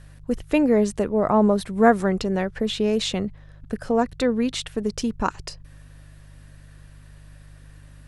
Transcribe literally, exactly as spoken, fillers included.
With fingers that were almost reverent in their appreciation, the collector reached for the teapot.